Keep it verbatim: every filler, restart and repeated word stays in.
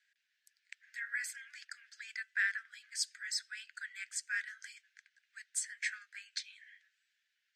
The recently completed Badaling Expressway connects Badaling with central Beijing.